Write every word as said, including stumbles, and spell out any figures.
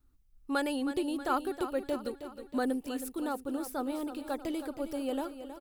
మన ఇంటిని తాకట్టు పెట్టొద్దు. మనం తీసుకున్న అప్పును సమయానికి కట్టలేకపోతే ఎలా?